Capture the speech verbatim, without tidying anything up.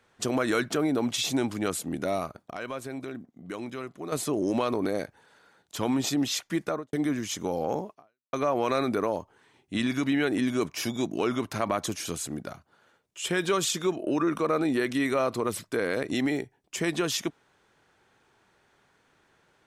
정말 열정이 넘치시는 분이었습니다. 알바생들 명절 보너스 오만 원에 점심 식비 따로 챙겨주시고 알바가 원하는 대로 일 급이면 일 급, 주급, 월급 다 맞춰주셨습니다. 최저시급 오를 거라는 얘기가 돌았을 때 이미 최저시급